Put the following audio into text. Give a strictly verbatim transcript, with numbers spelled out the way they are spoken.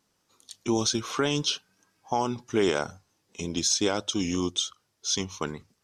He was a French horn player in the Seattle Youth Symphony.